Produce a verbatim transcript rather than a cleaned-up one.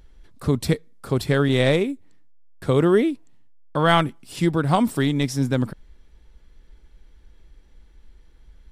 Cote- Coterie, coterie around Hubert Humphrey, Nixon's Democrat.